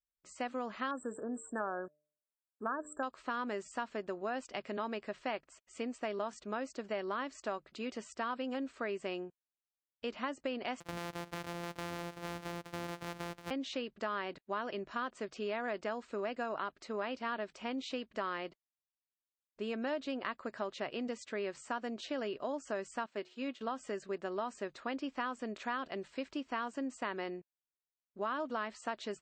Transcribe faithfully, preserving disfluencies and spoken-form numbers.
several houses in snow. Livestock farmers suffered the worst economic effects, since they lost most of their livestock due to starving and freezing. It has been estimated ten sheep died, while in parts of Tierra del Fuego up to eight out of ten sheep died. The emerging aquaculture industry of southern Chile also suffered huge losses, with the loss of twenty thousand trout and fifty thousand salmon. Wildlife such as